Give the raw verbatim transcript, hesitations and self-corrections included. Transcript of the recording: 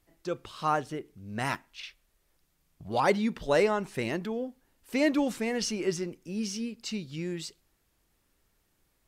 deposit match. Why do you play on FanDuel? FanDuel Fantasy is an easy to use